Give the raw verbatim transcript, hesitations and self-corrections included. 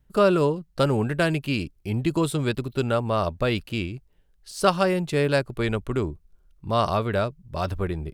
అమెరికాలో తను ఉండటానికి ఇంటి కోసం వెతుకుతున్న మా అబ్బాయికి సహాయం చేయలేకపోయినప్పుడు మా ఆవిడ బాధపడింది.